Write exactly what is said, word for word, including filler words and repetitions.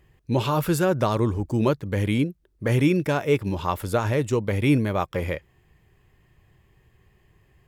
محافظہ دار الحکومت بحرین، بحرین کا ایک محافظہ ہے جو بحرین میں واقع ہے۔